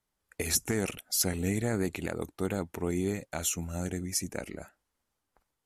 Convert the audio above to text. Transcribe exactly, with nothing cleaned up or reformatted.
Esther se alegra de que la doctora prohíbe a su madre visitarla.